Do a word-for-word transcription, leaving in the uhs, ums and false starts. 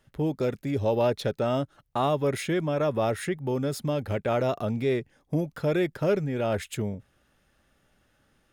નફો કરતી હોવા છતાં, આ વર્ષે મારા વાર્ષિક બોનસમાં ઘટાડા અંગે હું ખરેખર નિરાશ છું.